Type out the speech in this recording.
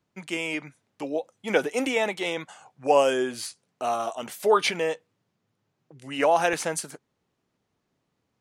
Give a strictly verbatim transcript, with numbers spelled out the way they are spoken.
game, the you know, the Indiana game was uh, unfortunate. We all had a sense of